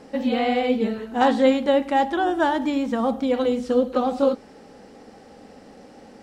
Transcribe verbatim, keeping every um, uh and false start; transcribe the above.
Vieille, âgée de quatre-vingt-dix ans, tire les sautants, sautants.